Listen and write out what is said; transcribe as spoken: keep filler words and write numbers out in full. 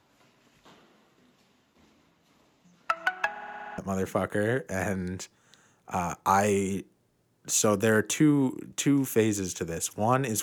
Motherfucker. And uh, I, so there are two two phases to this. One is